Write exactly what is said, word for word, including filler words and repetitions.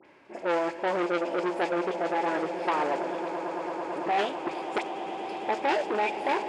or four hundred eighty-seven people that are on follow. Okay? Okay, next up.